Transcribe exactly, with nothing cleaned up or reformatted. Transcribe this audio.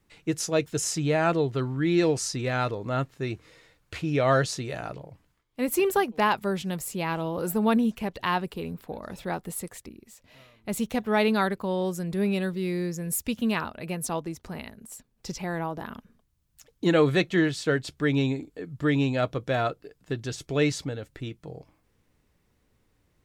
It's like the Seattle, the real Seattle, not the P R Seattle. And it seems like that version of Seattle is the one he kept advocating for throughout the sixties, as he kept writing articles and doing interviews and speaking out against all these plans to tear it all down. You know, Victor starts bringing bringing up about the displacement of people.